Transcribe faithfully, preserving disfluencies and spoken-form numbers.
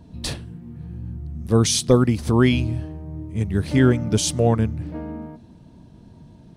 verse thirty-three in your hearing this morning.